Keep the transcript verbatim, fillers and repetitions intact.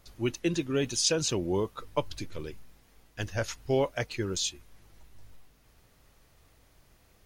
with integrated sensor work optically, and have poor accuracy.